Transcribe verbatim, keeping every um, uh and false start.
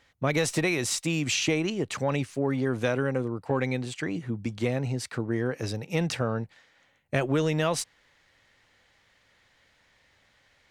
My guest today is Steve Shady, a twenty-four-year veteran of the recording industry who began his career as an intern at Willie Nelson.